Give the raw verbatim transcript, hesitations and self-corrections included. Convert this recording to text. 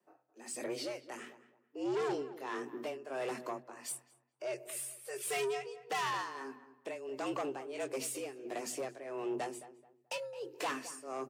La servilleta, nunca dentro de las copas. Eh, señorita, preguntó un compañero que siempre hacía preguntas. En mi caso,